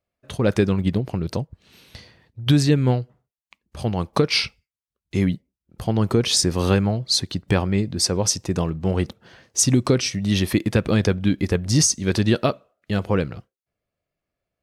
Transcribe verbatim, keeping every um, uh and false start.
trop la tête dans le guidon, prendre le temps. Deuxièmement, prendre un coach. Et oui, prendre un coach, c'est vraiment ce qui te permet de savoir si tu es dans le bon rythme. Si le coach lui dit j'ai fait étape un, étape deux, étape dix, il va te dire ah, il y a un problème là.